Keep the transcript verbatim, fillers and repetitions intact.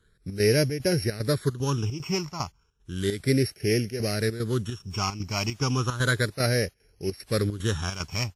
میرا بیٹا زیادہ فٹ بال نہیں کھیلتا، لیکن اس کھیل کے بارے میں وہ جس جانکاری کا مظاہرہ کرتا ہے اس پر مجھے حیرت ہے۔